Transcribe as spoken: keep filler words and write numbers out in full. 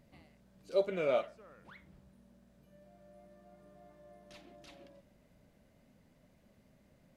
Just open it up.